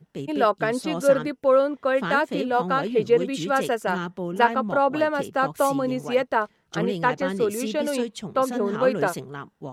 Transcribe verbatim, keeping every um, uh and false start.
लोकांची गर्दी पळोवन कळटा की लोकांक हेजेर विश्वास आसा, जाका प्रॉब्लेम आसता तो मनीस येता आनी ताचें सोल्युशनूय तो घेवन वयता.